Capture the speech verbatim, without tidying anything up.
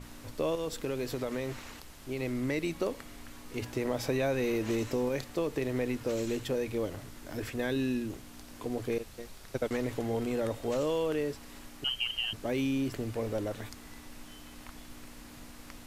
todos. Creo que eso también tiene mérito. Este, más allá de, de todo esto, tiene mérito el hecho de que, bueno, al final como que también es como unir a los jugadores, el país, no importa la región.